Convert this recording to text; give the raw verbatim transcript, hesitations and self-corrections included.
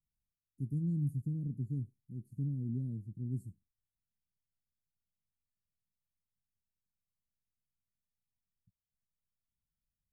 que tengan el sistema R P G, el sistema de habilidades de progreso.